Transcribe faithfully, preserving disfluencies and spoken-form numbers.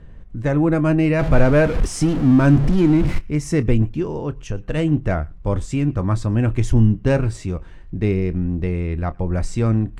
de alguna manera para ver si mantiene ese veintiocho, treinta por ciento más o menos, que es un tercio de, de la población